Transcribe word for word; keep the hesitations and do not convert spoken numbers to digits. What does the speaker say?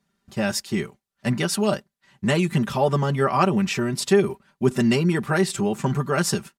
CastQ. And guess what? Now you can call them on your auto insurance too with the Name Your Price tool from Progressive.